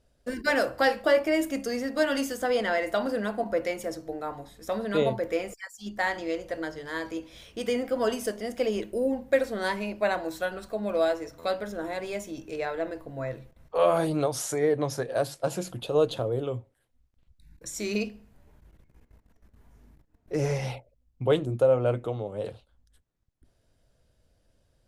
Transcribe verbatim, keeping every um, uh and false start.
Entonces, bueno, ¿cuál, cuál crees que tú dices? Bueno, listo, está bien, a ver, estamos en una competencia, supongamos. Estamos en una Sí. competencia así, tan a nivel internacional, ti- y te dicen como, listo, tienes que elegir un personaje para mostrarnos cómo lo haces. ¿Cuál personaje harías y, y háblame como él? Ay, no sé, no sé. ¿Has, has escuchado a Chabelo? Sí, Eh, voy a intentar hablar como él.